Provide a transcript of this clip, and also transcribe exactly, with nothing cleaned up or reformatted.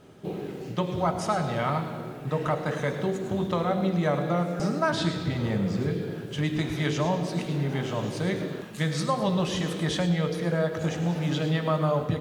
Dopłacania do katechetów półtora miliarda z naszych pieniędzy, czyli tych wierzących i niewierzących, więc znowu nóż się w kieszeni otwiera, jak ktoś mówi, że nie ma na opiekę